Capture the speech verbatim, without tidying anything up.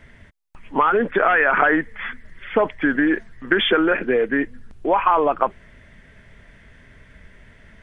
maalintii ay ahayd sabtidii bisha lixdeedii waxaa la qabtay